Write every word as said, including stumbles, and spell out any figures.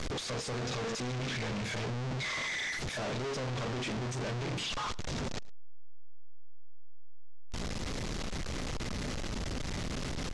واستخسرتها كتير يعني فاهمني، فقالتها ما حبيتش البيت الأمريكي.